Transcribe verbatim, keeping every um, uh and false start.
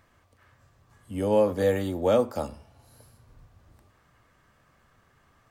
You're very welcome.